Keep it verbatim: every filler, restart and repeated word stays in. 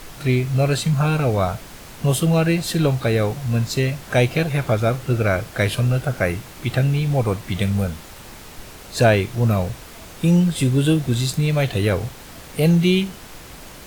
श्री नरसिम्हा रावआ नसुङारि श्रीलंकायाव मोनसे गाइखेर हेफाजाब होग्रा गायसननो थाखाय बिथांनि मदद बिदोंमोन, जाय उनाव इं जिगुजौ गुजिस्नि मायथाइयाव एन डि